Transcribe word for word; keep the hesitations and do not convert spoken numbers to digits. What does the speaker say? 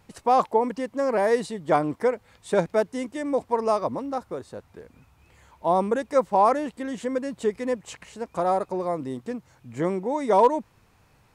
İttifaq Komitetinin reisi Cankır söhbettinki muhbirlarga mundaq ko'rsatdi. Amerika Fariz kelishimidan chekinib chiqishni qaror qilgandan keyin Jungo Yevropa